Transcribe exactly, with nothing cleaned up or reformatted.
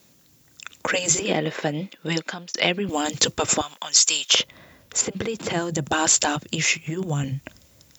Crazy Elephant welcomes everyone to perform on stage. Simply tell the bar staff if you want.